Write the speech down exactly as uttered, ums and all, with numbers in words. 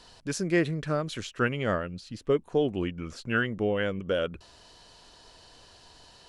Disengaging Tom's restraining arms, he spoke coldly to the sneering boy on the bed.